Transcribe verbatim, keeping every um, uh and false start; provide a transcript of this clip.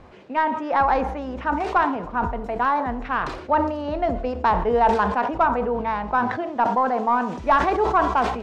งาน จี แอล ไอ ซี ทำให้กวางเห็นความเป็นไปได้นั้นค่ะวันนี้หนึ่งปีแปดเดือนหลังจากที่กวางไปดูงานกวางขึ้น Double Diamond อยากให้ทุกคนตัดสิน